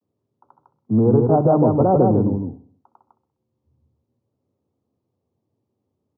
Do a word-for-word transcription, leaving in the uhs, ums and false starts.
Mere ta dama fura da nono.